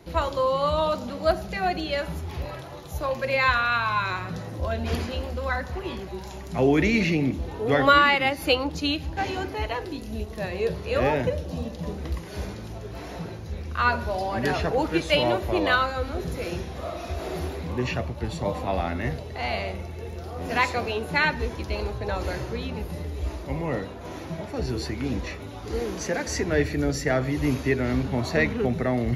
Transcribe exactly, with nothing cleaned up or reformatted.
Falou duas teorias sobre a origem do arco-íris. A origem do arco-íris? Uma era científica e outra era bíblica. Eu, eu é. acredito. Agora, o que tem no falar. final eu não sei. Vou deixar pro pessoal falar, né? É. Será que alguém sabe o que tem no final do arco-íris? Amor, vamos fazer o seguinte. Hum. Será que se nós financiar a vida inteira, nós não consegue comprar um...